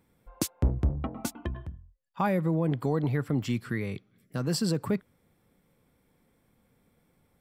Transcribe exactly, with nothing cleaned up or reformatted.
Hi everyone, Gordon here from G Create. Now this is a quick